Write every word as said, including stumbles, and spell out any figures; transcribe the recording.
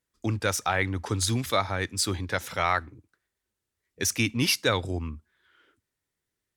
und das eigene Konsumverhalten zu hinterfragen. Es geht nicht darum,